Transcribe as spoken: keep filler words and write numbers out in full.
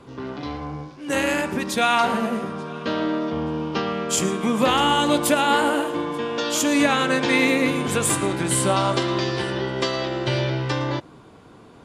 Не питай, чи бувало так, що я не міг заснути сам.